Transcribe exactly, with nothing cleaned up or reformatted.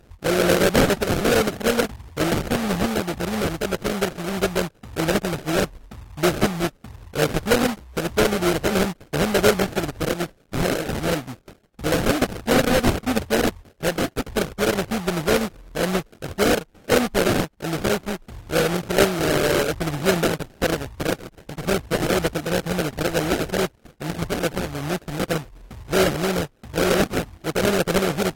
ولا الإيرادية بس الأغنية المصرية اللي بتكون مهمة بكريمة المتابعة فيهم دول كلهم جدا البنات المصريات بيحبوا شكلهم فبالتالي بيروحوا لهم وهم دول بس اللي بيتفرجوا على الأعمال دي. ولكن اختيار هذا اختيار الثالث هذا أكثر اختيار مفيد بالنسبة لي لأنه اختيار أنت بقى اللي شايفه من خلال التلفزيون بقى أنت بتتفرج على اختيارات أنت شايف قريبة البنات هم اللي بيتفرجوا على الوقت شايف إن احنا فعلا فعلا بنموت في المطعم زي عمونا زي احنا وتمانية تمانية زيرو